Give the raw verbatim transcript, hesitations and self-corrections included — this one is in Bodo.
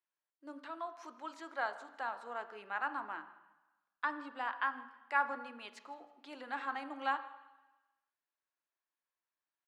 नोंथांनाव फुटबल जोग्रा जुता जरा गैमारा नामा? आंनिब्ला आं गाबोननि मेचखौ गेलेनो हानाय नंला।